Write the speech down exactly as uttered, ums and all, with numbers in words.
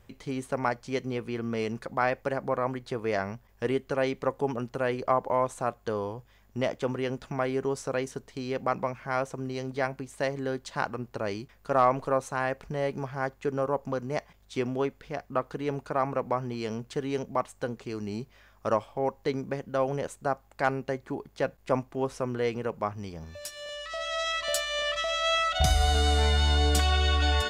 thìสมาชิกเนวิลเมนกับใบประบรมริจเวียงเรียตรีประกุมอันตรีออบอซาโตเนจมเรียงทำไมรูสไรสุธีบันบังฮาสำเนียงยังพิเศษเลยชาดนตรีกรอมครอสายพเนกมหาจุนรบมือเนเจียมวยแพะดอกเรียมกรอมระบเนียงเชียงบัดสตังคิวนี้เราโหดติงเบดงเนสดับกันแต่จุจัดจำปัวสำเลงระบเนียง